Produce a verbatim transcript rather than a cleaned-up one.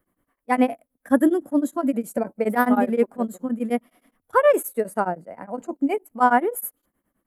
Yani kadının konuşma dili işte bak beden dili, konuşma dili para istiyor sadece. Yani o çok net, bariz.